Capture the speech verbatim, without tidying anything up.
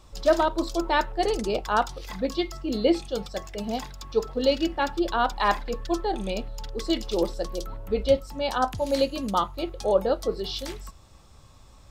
जब आप उसको टैप करेंगे आप विजेट्स की लिस्ट चुन सकते हैं जो खुलेगी, ताकि आप ऐप के फुटर में उसे जोड़ सकें। विजेट्स में आपको मिलेगी मार्केट, ऑर्डर, पोजीशंस,